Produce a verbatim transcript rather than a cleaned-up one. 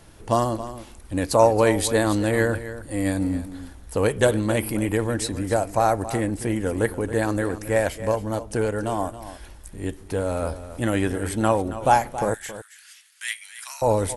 pump, and it's always down there, and so it doesn't make any difference if you got five or ten feet of liquid down there with gas bubbling up through it or not. It, uh, you know, there's no back pressure being caused